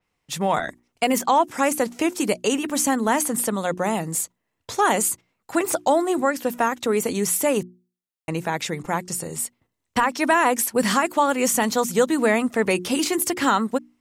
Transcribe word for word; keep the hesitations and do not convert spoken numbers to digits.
more. And is all priced at fifty to eighty percent less than similar brands. Plus, Quince only works with factories that use safe manufacturing practices. Pack your bags with high-quality essentials you'll be wearing for vacations to come with